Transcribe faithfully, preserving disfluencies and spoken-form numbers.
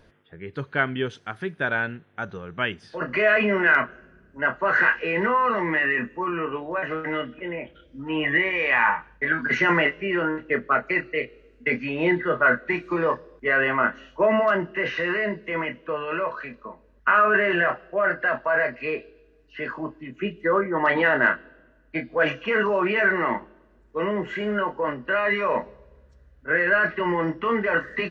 ya que estos cambios afectarán a todo el país. Porque hay una, una faja enorme del pueblo uruguayo que no tiene ni idea de lo que se ha metido en este paquete de quinientos artículos y además, como antecedente metodológico, abre las puertas para que se justifique hoy o mañana que cualquier gobierno con un signo contrario redacte un montón de artículos